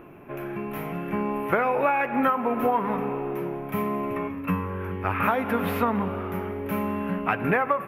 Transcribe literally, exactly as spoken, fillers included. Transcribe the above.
Felt like number one, the height of summer. I'd never